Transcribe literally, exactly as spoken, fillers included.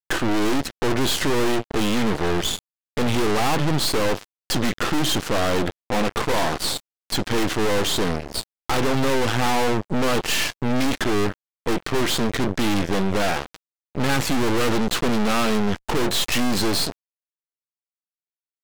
create or destroy a universe, and he allowed himself to be crucified on a cross to pay for our sins. I don't know how much meeker a person could be than that. Matthew eleven twenty-nine quotes Jesus